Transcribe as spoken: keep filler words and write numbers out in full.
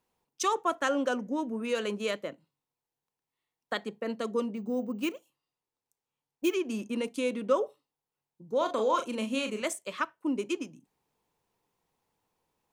copatal ngal goobu wiyole njiyaten tati pentagon ɗi goobu giri ɗiɗi ɗi ina keedi dow gooto o ina heedi les e hakkunde ɗiɗi ɗi